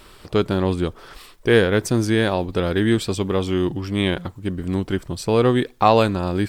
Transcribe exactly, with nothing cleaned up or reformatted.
To je ten rozdiel. Tie recenzie, alebo teda review sa zobrazujú už nie ako keby vnútri v tom sellerovi, ale na